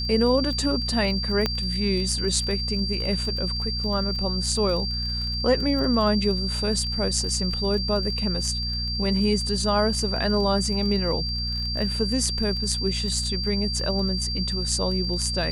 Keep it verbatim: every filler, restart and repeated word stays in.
In order to obtain correct views respecting the effect of quicklime upon the soil, let me remind you of the first process employed by the chemist when he is desirous of analyzing a mineral, and for this purpose wishes to bring its elements into a soluble state.